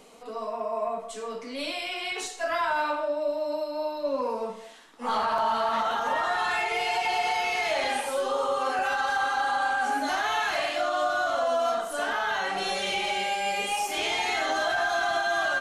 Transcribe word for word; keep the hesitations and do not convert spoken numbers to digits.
Топчут лишь траву, а по лесу раздается